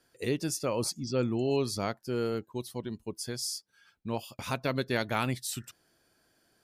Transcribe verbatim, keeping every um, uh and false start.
Ältester aus Iserlohn sagte kurz vor dem Prozess noch, hat damit ja gar nichts zu tun.